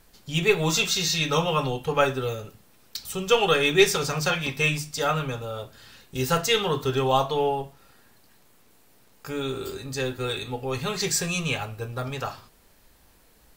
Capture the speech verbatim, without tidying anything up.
이백오십 씨씨 넘어가는 오토바이들은 순정으로 에이비에스가 장착이 돼 있지 않으면은 예사짐으로 들여와도 그 이제 그 뭐 형식 승인이 안 된답니다.